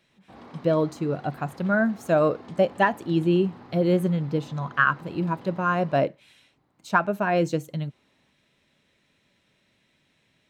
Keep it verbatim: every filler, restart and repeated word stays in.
billed to a customer. So th- that's easy. It is an additional app that you have to buy, but Shopify is just an